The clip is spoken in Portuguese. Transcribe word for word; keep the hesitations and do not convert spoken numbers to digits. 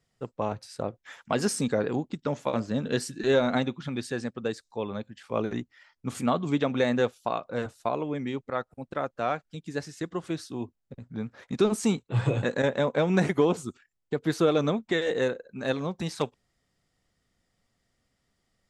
essa parte, sabe? Mas assim, cara, o que estão fazendo, esse, é, ainda continuando esse exemplo da escola, né, que eu te falei, no final do vídeo a mulher ainda fa- é, fala o e-mail para contratar quem quisesse ser professor, tá entendendo? Então, assim, é, é, é é um negócio que a pessoa ela não quer, é, ela não tem só